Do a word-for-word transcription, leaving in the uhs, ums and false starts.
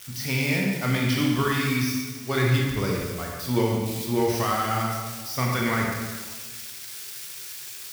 ten. I mean, Drew Brees, what did he play? Like two oh five, something like